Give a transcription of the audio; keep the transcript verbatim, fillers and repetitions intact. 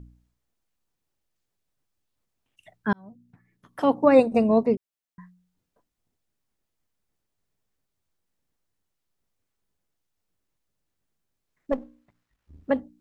เอาข้าวคั่วยังจะงกอีกมันมัน